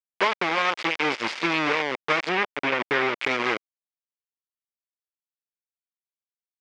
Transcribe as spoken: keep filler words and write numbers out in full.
Doctor Rossi is the C E O and President of the Ontario Chamber